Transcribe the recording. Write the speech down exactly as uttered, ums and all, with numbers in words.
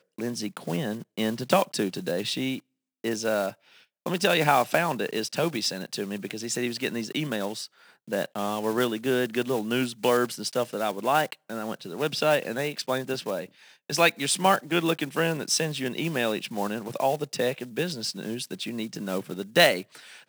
Lindsay Quinn in to talk to today. She is, uh, let me tell you how I found it, is Toby sent it to me because he said he was getting these emails that uh, were really good, good little news blurbs and stuff that I would like. And I went to their website, and they explained it this way. It's like your smart, good-looking friend that sends you an email each morning with all the tech and business news that you need to know for the day.